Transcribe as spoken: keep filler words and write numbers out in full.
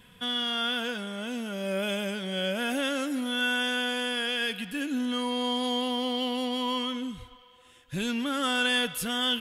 دلول المارة